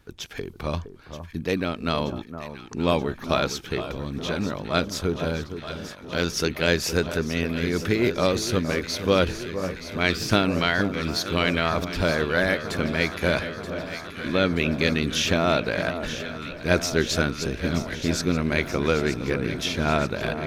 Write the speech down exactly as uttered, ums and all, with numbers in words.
people. They don't know lower class people in general. That's who the, as the guy said to me in the U P, also makes what my son Marvin's going off to Iraq to make a living getting shot at. That's their sense of humor. He's going to make a living getting shot at.